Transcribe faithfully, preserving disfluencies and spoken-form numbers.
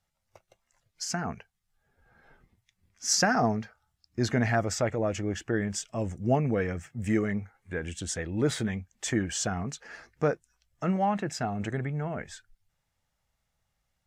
Sound. Sound is going to have a psychological experience of one way of viewing, that is to say, listening to sounds, but unwanted sounds are going to be noise.